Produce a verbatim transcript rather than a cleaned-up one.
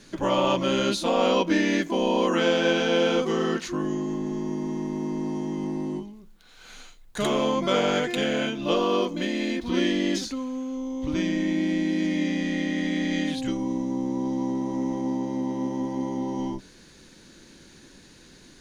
I promise I'll be forever true. Come back and love me, please, please do.